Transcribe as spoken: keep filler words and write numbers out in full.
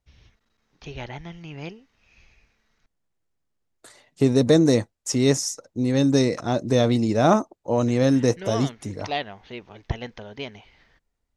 ¿Llegarán al nivel? Que depende si es nivel de, a- de habilidad o nivel de No, estadística. claro, sí, pues el talento lo tiene.